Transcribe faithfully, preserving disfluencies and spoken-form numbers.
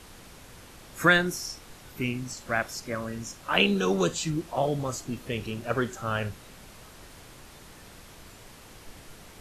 Friends, fiends, rapscallions, I know what you all must be thinking every time